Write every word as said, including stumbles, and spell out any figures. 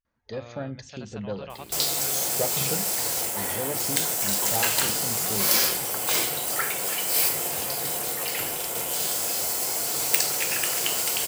different capabilities, structure, agility, and process improvement.